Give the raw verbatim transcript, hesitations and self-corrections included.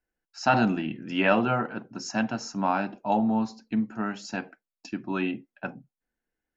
Suddenly the elder at the center smiled almost imperceptibly at